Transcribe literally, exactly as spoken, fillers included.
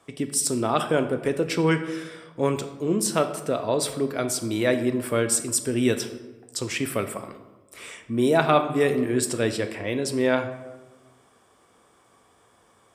Die gibt es zum Nachhören bei Petterjoule und uns hat der Ausflug ans Meer jedenfalls inspiriert zum Skifallfahren. Meer haben wir in Österreich ja keines mehr.